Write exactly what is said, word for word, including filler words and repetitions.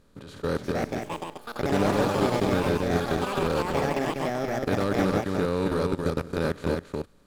Describe it. An argument show rather than an actual